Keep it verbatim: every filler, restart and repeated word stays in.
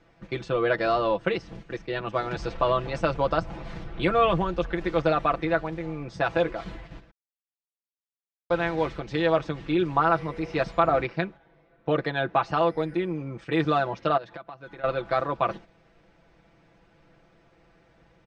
kill se lo hubiera quedado Freeze. Freeze que ya nos va con este espadón y estas botas. Y uno de los momentos críticos de la partida, Quentin se acerca. Nine Wolves consigue llevarse un kill. Malas noticias para Origen, porque en el pasado Quentin Freeze lo ha demostrado. Es capaz de tirar del carro partido.